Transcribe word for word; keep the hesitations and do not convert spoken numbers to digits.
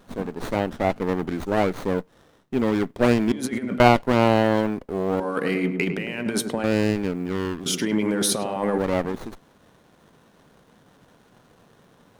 sort of the soundtrack of everybody's life. So, you know, you're playing music in the background, or a, a band is playing and you're streaming their song or whatever.